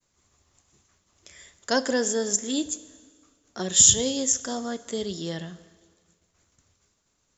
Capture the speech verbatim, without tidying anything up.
как разозлить йоркширского терьера